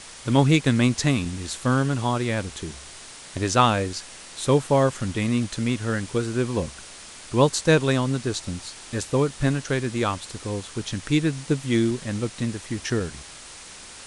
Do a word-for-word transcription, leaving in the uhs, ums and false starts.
The Mohican maintained his firm and haughty attitude, and his eyes, so far from deigning to meet her inquisitive look, dwelt steadily on the distance, as though it penetrated the obstacles which impeded the view and looked into futurity.